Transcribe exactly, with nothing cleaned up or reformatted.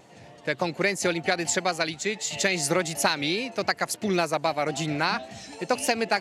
Te konkurencje, olimpiady trzeba zaliczyć. Część z rodzicami, to taka wspólna zabawa rodzinna. To chcemy tak